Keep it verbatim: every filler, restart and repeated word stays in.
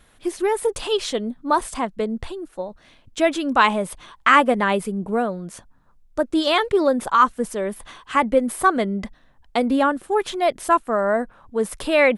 His recitation must have been painful, judging by his agonizing groans. But the ambulance officers had been summoned, and the unfortunate sufferer was carried